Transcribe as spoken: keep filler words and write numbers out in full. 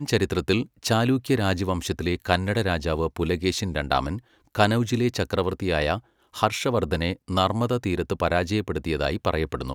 ചരിത്രത്തിൽ, ചാലൂക്യ രാജവംശത്തിലെ കന്നഡ രാജാവ് പുലകേശിൻ രണ്ടാമൻ, കനൗജിലെ ചക്രവർത്തിയായ ഹർഷവർദ്ധനെ നർമ്മദ തീരത്ത് പരാജയപ്പെടുത്തിയതായി പറയപ്പെടുന്നു.